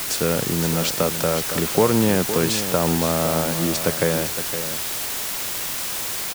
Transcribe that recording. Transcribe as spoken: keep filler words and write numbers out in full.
именно штата Калифорния, то есть там есть такая